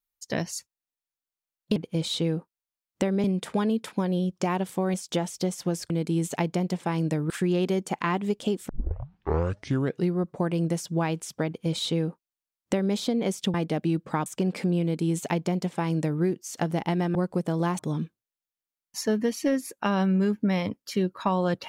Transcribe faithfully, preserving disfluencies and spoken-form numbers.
justice. Issue. Their in twenty twenty, Data Forest Justice was communities identifying the created to advocate for accurately reporting this widespread issue. Their mission is to I W Propskin communities identifying the roots of the M M work with the last problem. So this is a movement to call attention